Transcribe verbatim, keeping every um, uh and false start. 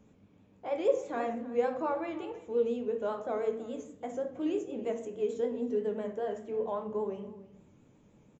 At this time, we are cooperating fully with the authorities as a police investigation into the matter is still ongoing.